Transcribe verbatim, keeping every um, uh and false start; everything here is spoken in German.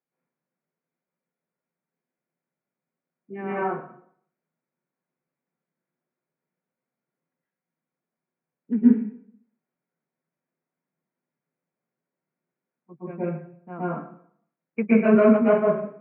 Ja. Mhm. Okay, ja. Gibt's ansonsten was, was